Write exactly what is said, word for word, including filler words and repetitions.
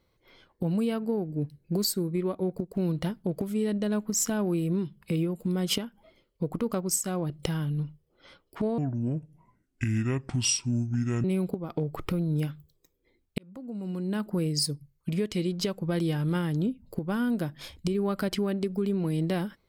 Omuyaga ogwo gusuubirwa okukunta okuviira ddala ku ssaawa emu ey'okumakya okutuuka ku ssaawa ttaano. Ku olwo era tusuubira n'enkuba okutonnya. Ebbugumu mu nnaku ezo lyo terijja kuba lya maanyi kubanga liri wakati wa diguli mwenda